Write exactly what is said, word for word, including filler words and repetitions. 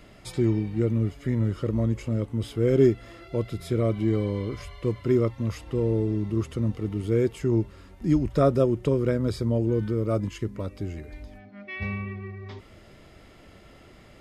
U jednoj finoj harmoničnoj atmosferi. Otac je radio što privatno, što u društvenom preduzeću i u tada, u to vreme se moglo od radničke plate živeti.